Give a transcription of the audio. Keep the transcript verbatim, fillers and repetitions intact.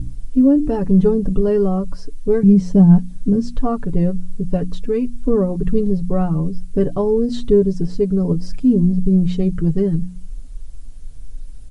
He went back and joined the Blaylocks, where he sat, less talkative, with that straight furrow between his brows that always stood as a signal of schemes being shaped within.